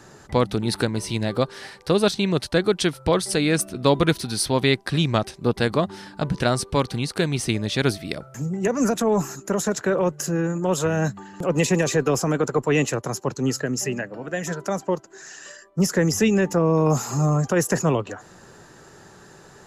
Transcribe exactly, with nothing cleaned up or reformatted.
transportu niskoemisyjnego, to zacznijmy od tego, czy w Polsce jest dobry, w cudzysłowie, klimat do tego, aby transport niskoemisyjny się rozwijał. Ja bym zaczął troszeczkę od może odniesienia się do samego tego pojęcia transportu niskoemisyjnego, bo wydaje mi się, że transport niskoemisyjny to, to jest technologia.